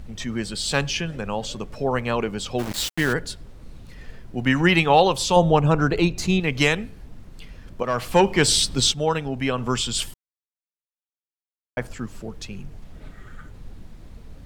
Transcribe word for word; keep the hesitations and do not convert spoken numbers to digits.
to his ascension, then also the pouring out of his Holy Spirit. We'll be reading all of Psalm one hundred eighteen again, but our focus this morning will be on verses five through fourteen.